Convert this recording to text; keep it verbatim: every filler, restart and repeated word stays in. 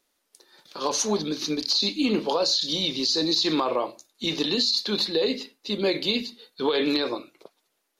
Ɣef wudem n tmetti i nebɣa seg yidisan-is i meṛṛa: idles, tutlayt, timagit d wayen-nniḍen.